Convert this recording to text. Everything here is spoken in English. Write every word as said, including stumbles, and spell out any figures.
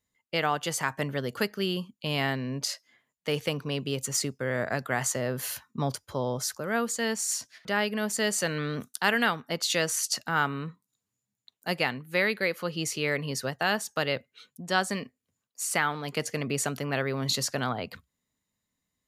it all just happened really quickly, and they think maybe it's a super aggressive multiple sclerosis diagnosis. And I don't know. It's just, um, again, very grateful he's here and he's with us, but it doesn't sound like it's going to be something that everyone's just going to like